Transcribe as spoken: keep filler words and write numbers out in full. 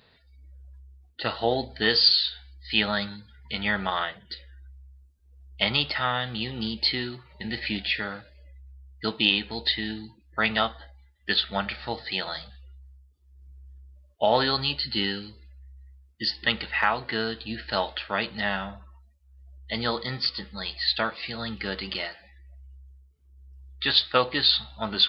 to hold this feeling in your mind. Anytime you need to in the future, you'll be able to bring up this wonderful feeling. All you'll need to do is think of how good you felt right now, and you'll instantly start feeling good again. Just focus on this